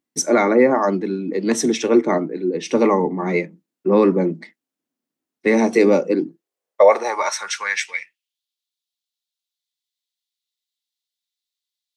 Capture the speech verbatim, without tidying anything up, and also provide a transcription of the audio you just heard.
اسأل عليا عند ال... الناس اللي اشتغلت عن اللي اشتغلوا معايا اللي هو البنك. فهي هتبقى الحوار ده هيبقى اسهل شويه شويه.